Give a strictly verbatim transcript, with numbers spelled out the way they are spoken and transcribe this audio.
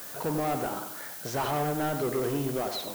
Komáda zahalená do dlhých vlasov.